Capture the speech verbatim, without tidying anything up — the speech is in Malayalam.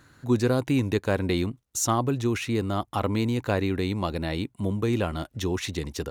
ഗുജറാത്തി ഇന്ത്യക്കാരന്റെയും സാബൽ ജോഷി എന്ന അർമേനിയക്കാരിയുടെയും മകനായി മുംബൈയിലാണ് ജോഷി ജനിച്ചത്.